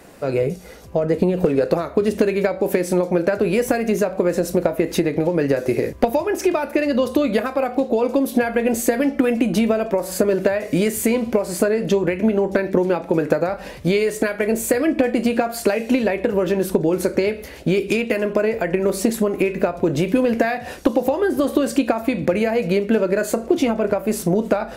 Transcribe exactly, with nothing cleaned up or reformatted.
आ गया ये, और देखेंगे खुल गया। तो हाँ, कुछ इस तरीके का आपको फेस अनलॉक मिलता है। तो ये सारी चीजें आपको वैसे इसमें काफी अच्छी देखने को मिल जाती है। परफॉर्मेंस की बात करेंगे दोस्तों, यहाँ पर आपको Qualcomm Snapdragon सेवन ट्वेंटी जी वाला प्रोसेसर मिलता है। ये सेम प्रोसेसर है जो Redmi Note नाइन Pro में आपको मिलता था। ये Snapdragon सेवन थर्टी जी का आप स्लाइटली लाइटर वर्जन इसको बोल सकते हैं। ये एट एन एम पर है, Adreno सिक्स वन एट का आपको जीपीयू मिलता है। तो परफॉर्मेंस दोस्तों इसकी काफी बढ़िया है, गेम प्ले वगैरह सब कुछ यहाँ पर काफी स्मूथ था।